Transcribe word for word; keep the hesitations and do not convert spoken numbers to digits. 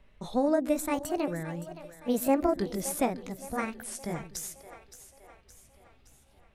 The whole of this itinerary resembled a descent of black steps.